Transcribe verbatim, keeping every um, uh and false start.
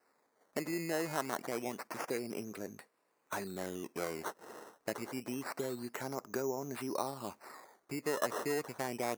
And you know how much I want to stay in England. I know, Rose. But if you do stay, you cannot go on as you are. People are sure to find out